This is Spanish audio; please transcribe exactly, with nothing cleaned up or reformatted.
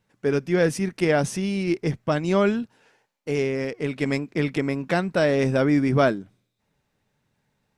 Pero te iba a decir que así español, eh, el que me, el que me encanta es David Bisbal.